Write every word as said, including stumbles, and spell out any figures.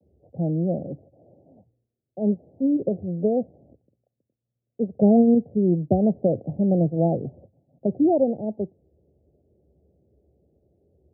ten years, and see if this is going to benefit him and his wife. Like, he had an opportunity